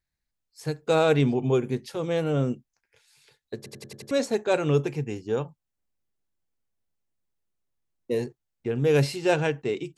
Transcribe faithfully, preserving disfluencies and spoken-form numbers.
색깔이 뭐, 뭐 이렇게 처음에는 처음에 색깔은 어떻게 되죠? 예, 열매가 시작할 때 익-